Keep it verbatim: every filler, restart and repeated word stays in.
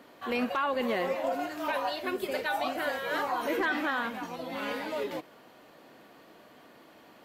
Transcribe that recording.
เล็งเป้ากันใหญ่ฝั่งนี้ทำกิจกรรมไหมคะไม่ทำค่ะ